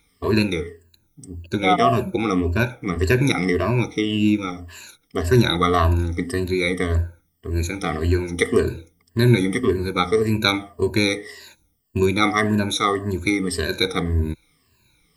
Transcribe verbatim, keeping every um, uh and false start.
nổi lên được. Tôi nghĩ Ờ, đó là cũng là một cách mà phải chấp nhận điều đó, mà khi mà bà xác nhận bà làm content creator, rồi người sáng tạo nội dung chất lượng, nếu nội dung chất lượng thì bà có yên tâm, ok, mười năm hai mươi năm sau nhiều khi mình sẽ trở thành